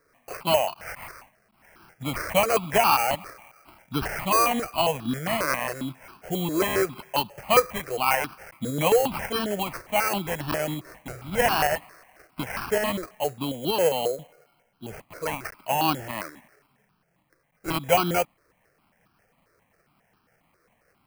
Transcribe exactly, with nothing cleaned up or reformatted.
cross. The Son of God, the Son of Man, who lived a perfect life, no sin was found in him, yet the sin of the world was placed on him. He done nothing.